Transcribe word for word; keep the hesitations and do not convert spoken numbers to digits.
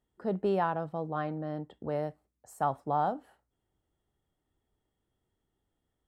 could be out of alignment with self-love,